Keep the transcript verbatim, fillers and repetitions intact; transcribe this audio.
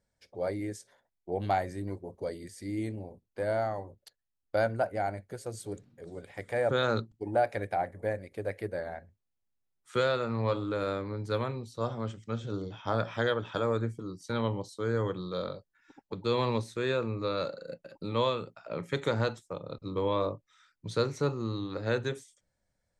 مش كويس، وهم عايزين يبقوا كويسين وبتاع. فاهم؟ لا يعني القصص وال- والحكاية فعلا كلها كانت عجباني كده كده يعني. فعلا. ولا من زمان الصراحة ما شفناش الح- حاجة بالحلاوة دي في السينما المصرية وال- والدراما المصرية، ال- اللي هو الفكرة هادفة، اللي هو مسلسل هادف